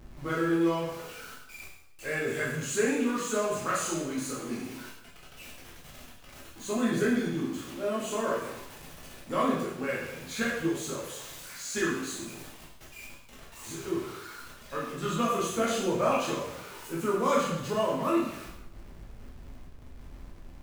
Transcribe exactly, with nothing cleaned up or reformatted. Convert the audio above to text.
Better-in-law, and have you seen yourselves wrestle recently? Somebody needs anything to do with you. Man, I'm sorry. Y'all need to, man, check yourselves. Seriously. There's nothing special about y'all. If there was, you'd draw money.